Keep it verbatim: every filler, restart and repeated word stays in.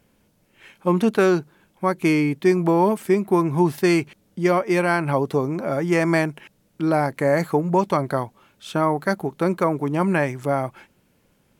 Hôm thứ Tư, Hoa Kỳ tuyên bố phiến quân Houthi do Iran hậu thuẫn ở Yemen là kẻ khủng bố toàn cầu sau các cuộc tấn công của nhóm này vào